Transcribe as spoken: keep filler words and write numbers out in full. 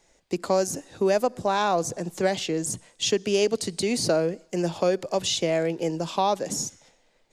because whoever plows and threshes should be able to do so in the hope of sharing in the harvest.